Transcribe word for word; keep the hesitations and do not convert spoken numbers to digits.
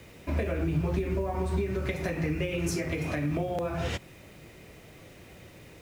pero al mismo tiempo vamos viendo que está en tendencia, que está en moda.